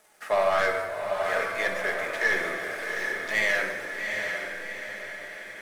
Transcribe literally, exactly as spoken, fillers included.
five, again fifty-two, and